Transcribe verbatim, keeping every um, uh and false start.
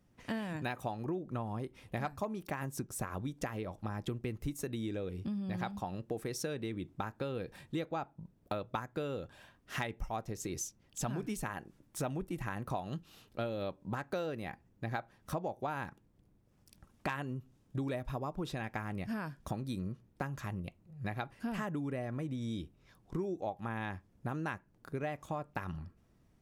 นะของลูกน้อยนะครับเขามีการศึกษาวิจัยออกมาจนเป็นทฤษฎีเลยนะครับของ Professor David Barker เรียกว่าเอ่อ Barker Hypothesis สมมุติฐานสมมุติฐานของเอ่อ Barker เนี่ยนะครับเขาบอกว่าการดูแลภาวะโภชนาการเนี่ยของหญิงตั้งครรภ์เนี่ยนะครับถ้าดูแลไม่ดีลูกออกมาน้ำหนักแรกคลอดต่